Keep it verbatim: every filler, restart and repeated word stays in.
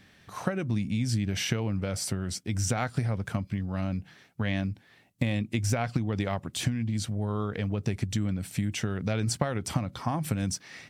incredibly easy to show investors exactly how the company run ran and exactly where the opportunities were and what they could do in the future. That inspired a ton of confidence.